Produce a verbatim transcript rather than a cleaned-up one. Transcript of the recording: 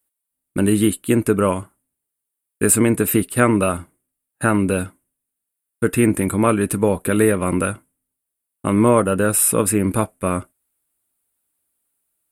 Men det gick inte bra. Det som inte fick hända, hände. För Tintin kom aldrig tillbaka levande. Han mördades av sin pappa.